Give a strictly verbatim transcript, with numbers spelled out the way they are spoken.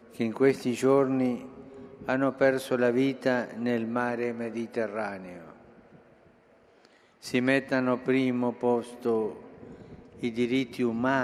che in questi giorni hanno perso la vita nel mare Mediterraneo. Si mettano al primo posto i diritti umani